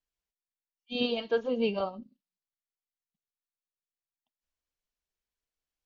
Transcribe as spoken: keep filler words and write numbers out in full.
Sí, entonces digo,